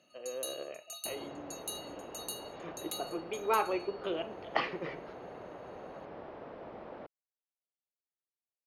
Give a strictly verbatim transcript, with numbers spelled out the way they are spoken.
เออไอ้ไอ้สัตว์มันวิ่งมากเลยกูเขิน